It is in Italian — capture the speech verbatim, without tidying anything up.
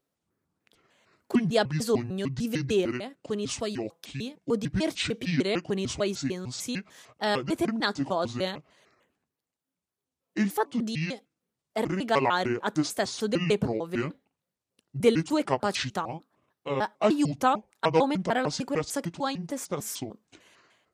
Quindi ha bisogno di vedere con i suoi occhi o di percepire con i suoi sensi eh, determinate cose. Il fatto di regalare a te stesso delle prove delle tue capacità eh, aiuta ad aumentare la sicurezza che tu hai in te stesso.